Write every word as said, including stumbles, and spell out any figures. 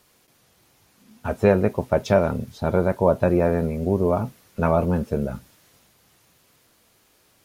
Atzealdeko fatxadan sarrerako atariaren ingurua nabarmentzen da.